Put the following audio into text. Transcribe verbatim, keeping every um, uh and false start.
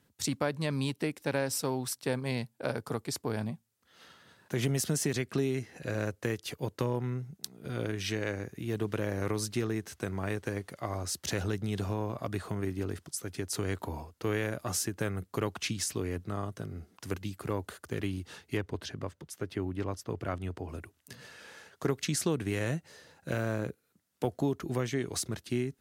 případně mýty, které jsou s těmi kroky spojeny? Takže my jsme si řekli teď o tom, že je dobré rozdělit ten majetek a zpřehlednit ho, abychom věděli v podstatě, co je koho. To je asi ten krok číslo jedna, ten tvrdý krok, který je potřeba v podstatě udělat z toho právního pohledu. Krok číslo dvě, pokud uvažuji o smrti,